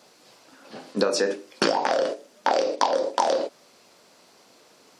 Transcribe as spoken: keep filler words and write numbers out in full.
That's it.